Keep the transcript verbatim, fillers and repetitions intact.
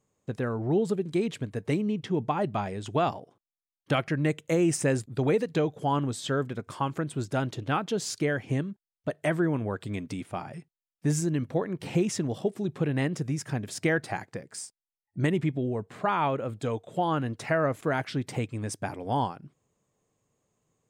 that there are rules of engagement that they need to abide by as well. Doctor Nick A. says the way that Do Kwon was served at a conference was done to not just scare him, but everyone working in DeFi. This is an important case and will hopefully put an end to these kind of scare tactics. Many people were proud of Do Kwon and Terra for actually taking this battle on.